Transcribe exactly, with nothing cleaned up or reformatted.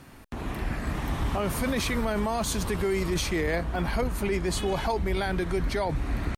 I'm finishing my master's degree this year, and hopefully this will help me land a good job.